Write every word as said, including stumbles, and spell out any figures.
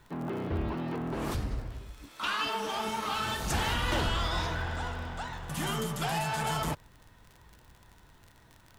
I want my town. You better.